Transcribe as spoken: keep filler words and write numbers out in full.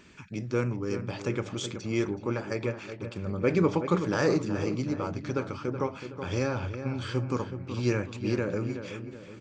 جدًا ومحتاجة فلوس كتير وكل حاجة، لكن لمّا باجي بافكّر في العائد اللي هييجي لي بعد كده كخبرة، فهي هتكون خبرة كبيرة، كبيرة أوي،